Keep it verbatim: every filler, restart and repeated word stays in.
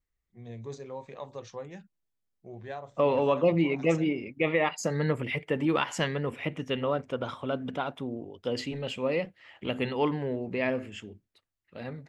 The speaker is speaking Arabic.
من الجزء اللي هو فيه افضل شويه، وبيعرف هو هو يغير جافي احسن. جافي جافي احسن منه في الحته دي، واحسن منه في حته ان هو التدخلات بتاعته غشيمه شويه، لكن اولمو بيعرف يشوط، فاهم.